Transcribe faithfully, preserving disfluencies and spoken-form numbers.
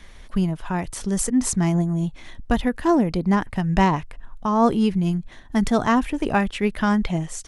Queen of Hearts listened smilingly, but her color did not come back all evening until after the archery contest.